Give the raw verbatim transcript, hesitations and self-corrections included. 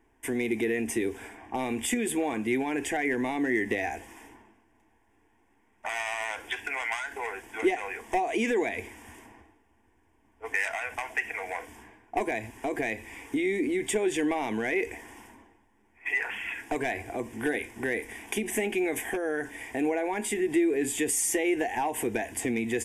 for me to get into. Um, choose one. Do you want to try your mom or your dad? Uh, just in my mind, or do yeah. I tell you? Oh, either way. Okay, I, I'm thinking of one. Okay, okay. You you chose your mom, right? Yes. Okay, oh, great, great. Keep thinking of her, and what I want you to do is just say the alphabet to me, just